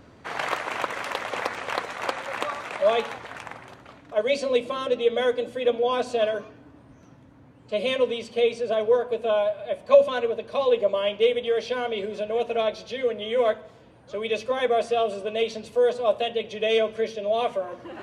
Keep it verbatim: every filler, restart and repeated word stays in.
All right. I recently founded the American Freedom Law Center to handle these cases. I work with, a, I've co-founded with a colleague of mine, David Yerushalmi, who's an Orthodox Jew in New York. So we describe ourselves as the nation's first authentic Judeo-Christian law firm.